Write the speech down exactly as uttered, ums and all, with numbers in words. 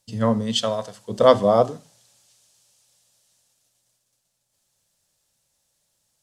que realmente a lata ficou travada.